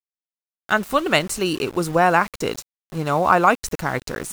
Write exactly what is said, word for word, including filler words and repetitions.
And fundamentally, it was well acted. You know, I liked the characters.